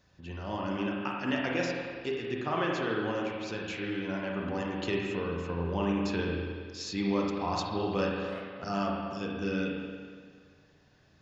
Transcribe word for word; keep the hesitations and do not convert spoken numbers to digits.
You know, and I mean, I, and I guess it, the comments are one hundred percent true, and I never blame a kid for, for wanting to see what's possible, but um, the, the